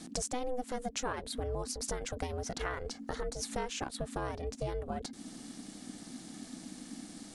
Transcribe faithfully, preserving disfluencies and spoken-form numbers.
Disdaining the feathered tribes when more substantial game was at hand, the hunters' first shots were fired into the underwood.